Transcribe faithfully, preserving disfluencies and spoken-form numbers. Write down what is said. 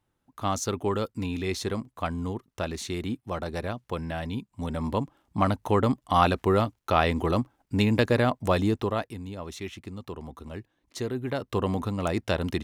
കാസർഗോഡ്, നീലേശ്വരം, കണ്ണൂർ, തലശ്ശേരി, വടകര, പൊന്നാനി, മുനമ്പം, മണക്കോടം, ആലപ്പുഴ, കായംകുളം, നീണ്ടകര, വലിയതുറ എന്നീ അവശേഷിക്കുന്ന തുറമുഖങ്ങൾ ചെറുകിട തുറമുഖങ്ങളായി തരംതിരിച്ചിരിക്കുന്നു.